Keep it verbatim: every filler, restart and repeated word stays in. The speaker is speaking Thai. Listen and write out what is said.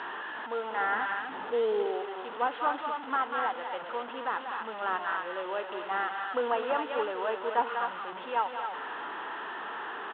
มึงนะกูคิดว่าช่วงคริสต์มาสนี่แหละจะเป็นช่วงที่แบบมึงลางานเลยเว้ยปีหน้ามึงมาเยี่ยมกูเลยเว้ยกูจะพามึงไปเที่ยว